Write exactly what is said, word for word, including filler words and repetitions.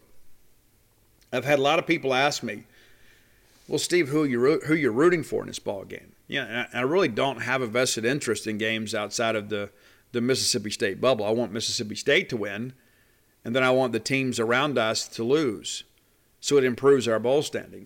I've had a lot of people ask me, well, Steve, who you who you're rooting for in this ball game? Yeah, I really don't have a vested interest in games outside of the, the Mississippi State bubble. I want Mississippi State to win, and then I want the teams around us to lose, so it improves our bowl standing.